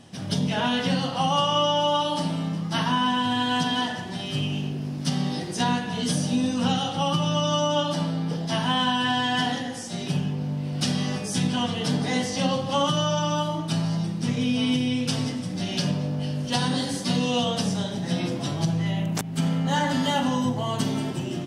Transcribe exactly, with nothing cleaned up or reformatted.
God, you're all I need. In darkness, you are all I see. So come and rest your bones with me. Driving slow on Sunday morning, I never want to leave.